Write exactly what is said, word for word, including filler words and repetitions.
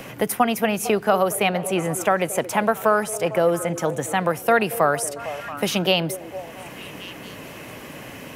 The twenty twenty-two coho salmon season started September first. It goes until December thirty-first. Fish and Game's